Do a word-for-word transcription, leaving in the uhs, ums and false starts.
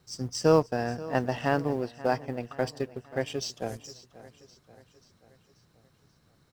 in silver, and the handle was black and encrusted with precious stones.